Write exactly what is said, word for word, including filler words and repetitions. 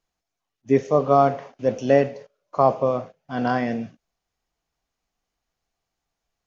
They forgot that lead, copper, and iron